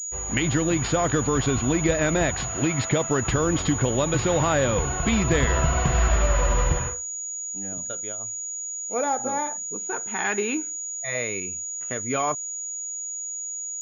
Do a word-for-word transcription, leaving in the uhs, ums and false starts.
Major League Soccer versus Liga M X. Leagues Cup returns to Columbus, Ohio. Be there. Yeah. What's up, y'all? What up, Pat? What's up, Patty? Hey, have y'all